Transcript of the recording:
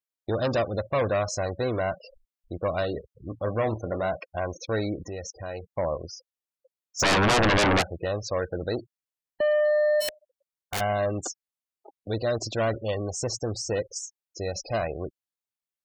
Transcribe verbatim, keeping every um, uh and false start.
you'll end up with a folder saying V Mac, you've got a, a ROM for the Mac, and three D S K files. So we're now going to run the Mac again, sorry for the beep. And we're going to drag in the System six D S K, which